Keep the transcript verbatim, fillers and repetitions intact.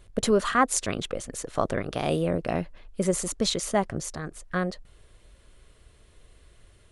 But to have had strange business at Fotheringay a year ago is a suspicious circumstance, and